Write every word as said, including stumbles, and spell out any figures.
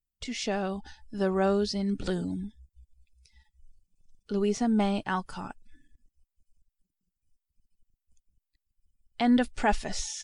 to show the rose in bloom. Louisa May Alcott. End of Preface.